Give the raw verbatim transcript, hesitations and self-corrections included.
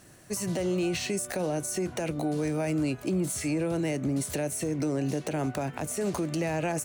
Из-за дальнейшей эскалации торговой войны, инициированной администрацией Дональда Трампа. Оценку для